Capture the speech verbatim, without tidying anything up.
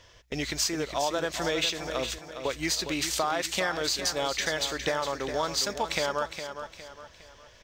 And you can see that all that information of what used to be five cameras is now transferred down onto one simple camera.